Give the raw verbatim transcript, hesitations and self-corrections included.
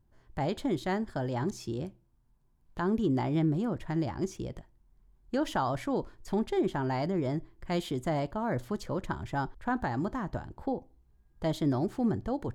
白衬衫和凉鞋。当地男人没有穿凉鞋的，有少数从镇上来的人开始在高尔夫球场上穿百慕大短裤，但是农夫们都不